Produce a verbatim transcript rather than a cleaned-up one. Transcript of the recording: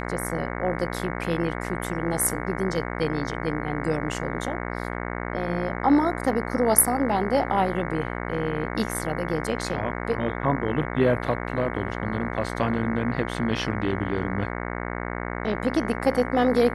açıkçası oradaki peynir kültürü nasıl gidince deneyecek, yani görmüş olacağım. Ee, ama tabii kruvasan bende ayrı bir e, ilk sırada gelecek şey. Aa, Ve, kruvasan da olur, diğer tatlılar da olur. Onların pastane ürünlerinin hepsi meşhur diye biliyorum ben. e, peki dikkat etmem gereken